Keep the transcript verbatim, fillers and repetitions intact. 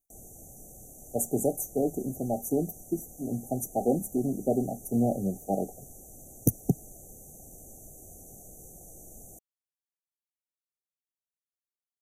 Das Gesetz stellte Informationspflichten und Transparenz gegenüber dem Aktionär in den Vordergrund.